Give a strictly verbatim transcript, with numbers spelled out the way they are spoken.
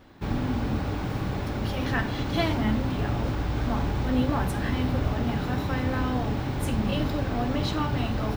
โอเคค่ะถ้าอย่างนั้นเดี๋ยวหมอวันนี้หมอจะให้คุณโอ๊ตเนี่ยค่อยๆเล่าสิ่งที่คุณโอ๊ตไม่ชอบในตัว